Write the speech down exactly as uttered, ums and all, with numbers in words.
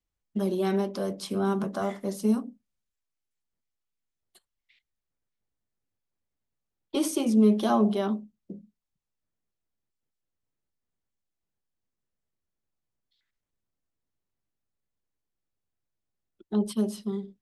बढ़िया, मैं तो अच्छी हूँ। आप बताओ आप कैसे हो? इस चीज में क्या हो गया? अच्छा अच्छा।